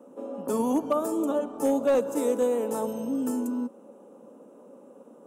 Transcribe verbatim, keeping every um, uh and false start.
ധൂപങ്ങൾ പുകച്ചിടണം.